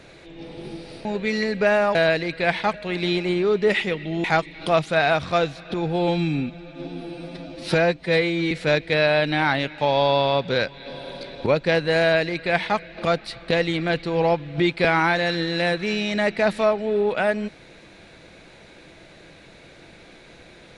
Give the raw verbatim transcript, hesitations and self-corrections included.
بالباطل حق لي ليدحضوا الحق فأخذتهم فكيف كان عقاب وكذلك حقت كلمة ربك على الذين كفروا أن